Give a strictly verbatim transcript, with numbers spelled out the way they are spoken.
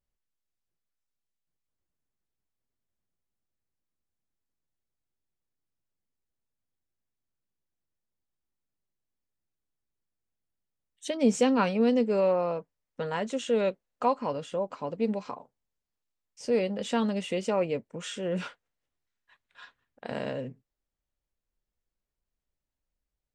申请香港，因为那个本来就是高考的时候考的并不好，所以那上那个学校也不是，呃，